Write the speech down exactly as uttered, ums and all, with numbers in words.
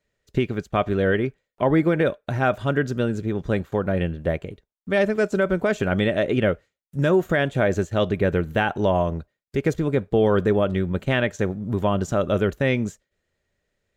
peak of its popularity, are we going to have hundreds of millions of people playing Fortnite in a decade? I mean, I think that's an open question. I mean, uh, you know, no franchise has held together that long because people get bored. They want new mechanics. They move on to some other things.